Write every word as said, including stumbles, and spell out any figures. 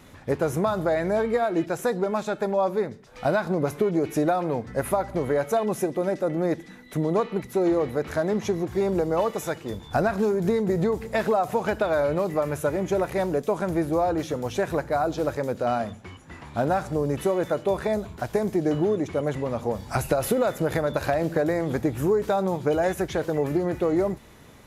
את הזמן והאנרגיה להתעסק במה שאתם אוהבים. אנחנו בסטודיו צילמנו, הפקנו ויצרנו סרטוני תדמית, תמונות מקצועיות ותכנים שיווקיים למאות עסקים. אנחנו יודעים בדיוק איך להפוך את הרעיונות והמסרים שלכם לתוכן ויזואלי שמושך לקהל שלכם את העין. אנחנו ניצור את התוכן, אתם תדאגו להשתמש בו נכון. אז תעשו לעצמכם את החיים קלים ותקבעו איתנו ולעסק שאתם עובדים איתו יום